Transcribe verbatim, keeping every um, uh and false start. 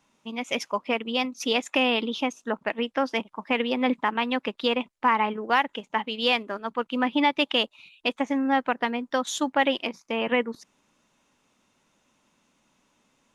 Tienes que escoger bien, si es que eliges los perritos, de escoger bien el tamaño que quieres para el lugar que estás viviendo, ¿no? Porque imagínate que estás en un departamento súper este, reducido